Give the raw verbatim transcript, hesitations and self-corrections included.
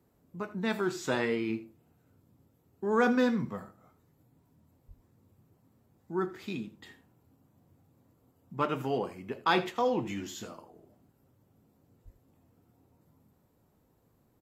but never say, remember. Repeat, but avoid, I told you so.